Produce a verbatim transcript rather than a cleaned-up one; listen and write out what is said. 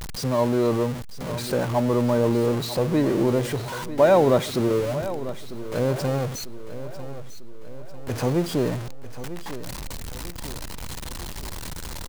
alıyorum. İşte hamuru mayalıyoruz. Tabii uğraşıyor. Bayağı uğraştırıyor ya. Bayağı uğraştırıyor. Evet evet. Evet evet. E tabii ki. E tabii ki.